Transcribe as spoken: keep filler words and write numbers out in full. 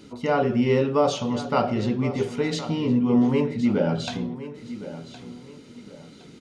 Gli occhiali di Elva sono stati eseguiti affreschi in due momenti diversi.